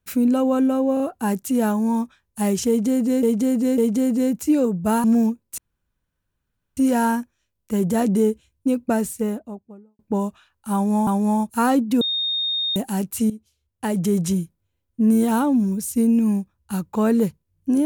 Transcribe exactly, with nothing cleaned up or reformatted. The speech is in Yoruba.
òfin lọ́wọ́lọ́wọ́ àti àwọn àìṣedéédé tí ò bámu tí a tẹ̀jáde nípasẹ̀ ọ̀pọ̀lọpọ̀ àwọn àwọn àjọ ilẹ̀ àti àjèjì ni a mú sínú àkọọ́lẹ̀.